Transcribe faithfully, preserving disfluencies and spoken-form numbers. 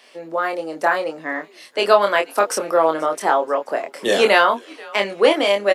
and whining and dining her. They go and, like, fuck some girl in a motel real quick, yeah. you know? And women, when